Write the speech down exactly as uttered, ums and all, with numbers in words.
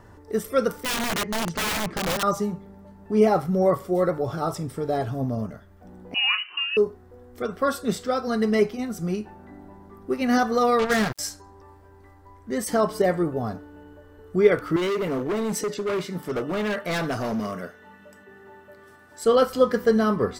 is for the family that needs low-income housing. We have more affordable housing for that homeowner. For the person who's struggling to make ends meet, we can have lower rents. This helps everyone. We are creating a winning situation for the winner and the homeowner. So let's look at the numbers.